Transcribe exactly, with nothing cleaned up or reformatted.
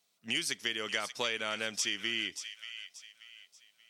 music video got played on M T V.